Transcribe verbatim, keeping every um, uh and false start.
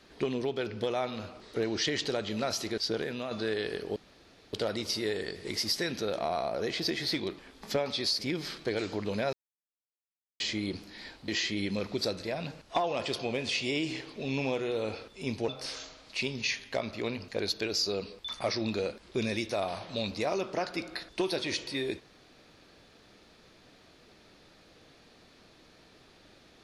Domnul Robert Bălan reușește la gimnastică să reînnoade o, o tradiție existentă a reșiței și, sigur, Francis Stiv, pe care îl coordonează, și, și Mărcuț Adrian, au în acest moment și ei un număr important, cinci campioni care speră să ajungă în elita mondială. Practic, toți acești